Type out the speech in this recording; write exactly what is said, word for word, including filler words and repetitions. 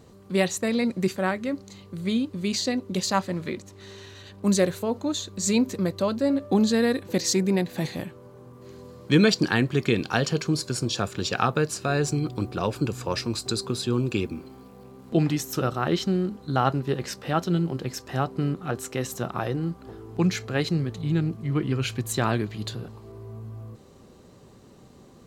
Wir stellen die Frage, wie Wissen geschaffen wird. Unser Fokus sind Methoden unserer verschiedenen Fächer. Wir möchten Einblicke in altertumswissenschaftliche Arbeitsweisen und laufende Forschungsdiskussionen geben. Um dies zu erreichen, laden wir Expertinnen und Experten als Gäste ein und sprechen mit ihnen über ihre Spezialgebiete.